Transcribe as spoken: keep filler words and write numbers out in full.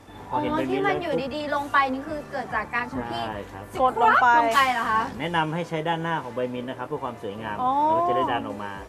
อ๋อที่มันอยู่ดีๆลงไปนี่คือเกิดจากการที่กดลงไปลงไปเหรอคะแนะนำให้ใช้ด้านหน้าของใบมิ้นนะครับเพื่อความสวยงามแล้วจะได้ดันออกมา